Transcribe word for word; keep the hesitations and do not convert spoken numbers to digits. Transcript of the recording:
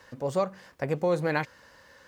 pozor, tak je povedzme naš